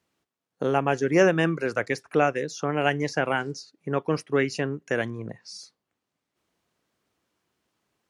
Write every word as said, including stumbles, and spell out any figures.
La majoria de membres d'aquest clade són aranyes errants i no construeixen teranyines.